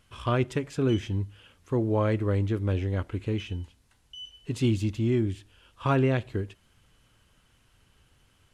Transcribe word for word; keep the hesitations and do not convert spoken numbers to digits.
high-tech solution for a wide range of measuring applications. It's easy to use, highly accurate,